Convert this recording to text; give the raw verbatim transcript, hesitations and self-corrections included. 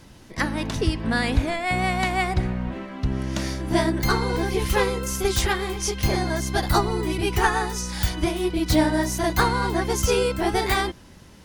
I keep my head. Then all of your friends, they try to kill us, but only because they'd be jealous that all of us deeper than ever.